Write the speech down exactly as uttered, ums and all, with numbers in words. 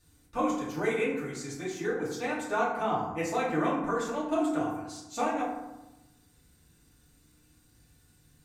Postage rate increases this year with Stamps dot com. It's like your own personal post office. Sign up.